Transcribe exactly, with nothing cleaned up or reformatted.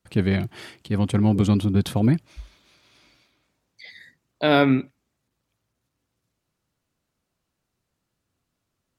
qui avaient qui éventuellement besoin d'être formés? euh...